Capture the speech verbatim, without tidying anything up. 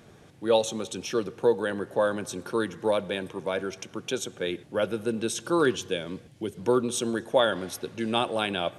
We also must ensure the program requirements encourage broadband providers to participate rather than discourage them with burdensome requirements that do not line up